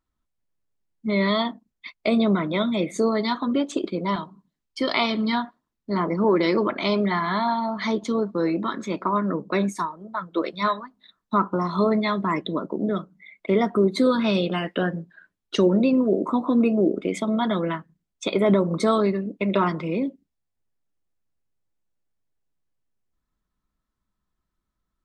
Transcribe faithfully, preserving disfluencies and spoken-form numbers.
Thế á. Ê nhưng mà nhá, ngày xưa nhá, không biết chị thế nào, chứ em nhá, là cái hồi đấy của bọn em là hay chơi với bọn trẻ con ở quanh xóm bằng tuổi nhau ấy, hoặc là hơn nhau vài tuổi cũng được. Thế là cứ trưa hè là tuần trốn đi ngủ, không không đi ngủ, thế xong bắt đầu là chạy ra đồng chơi thôi, em toàn thế.